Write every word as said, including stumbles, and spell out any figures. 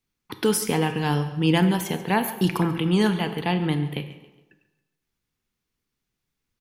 Bustos y alargados, mirando hacia atrás y comprimidos lateralmente.